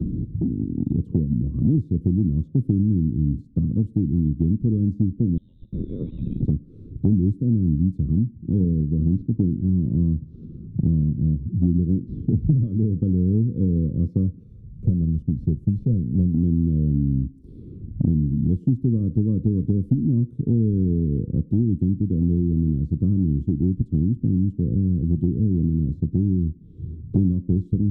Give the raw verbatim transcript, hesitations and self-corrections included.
Jeg tror, Mohammed selvfølgelig nok skal finde en, en startopstilling igen på et eller andet tidspunkt. Så det er modstanderen lige til ham, øh, hvor han skal gå ind og, og, og, og virle rundt og lave ballade, øh, og så kan man måske sætte Fischer ind, men, men, øh, men jeg synes, det var, det var, det var, det var fint nok, øh, og det er jo igen det der med, jamen altså, der har man jo set ude på træningsbanen, tror jeg, og vurderet, jamen altså, det, det er nok bedst sådan.